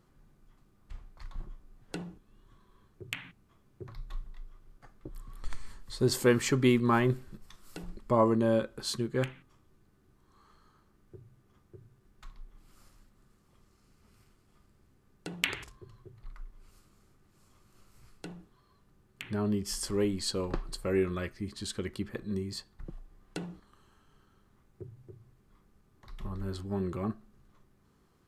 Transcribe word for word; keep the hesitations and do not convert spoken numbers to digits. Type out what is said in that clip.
So this frame should be mine, barring a, a snooker. Now needs three, so it's very unlikely. Just got to keep hitting these. Oh, there's one gone.